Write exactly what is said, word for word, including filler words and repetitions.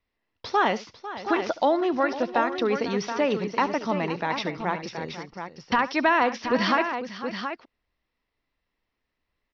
Plus, Quince only works with factories that use safe and ethical manufacturing practices. Pack your bags with high with high